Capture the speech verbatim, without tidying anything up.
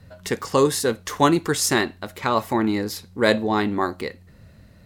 to close of twenty percent of California's red wine market.